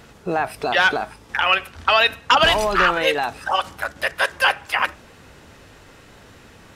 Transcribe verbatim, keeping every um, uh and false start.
Left, left, yeah. left. I want it, I want it, I want it! All the way left.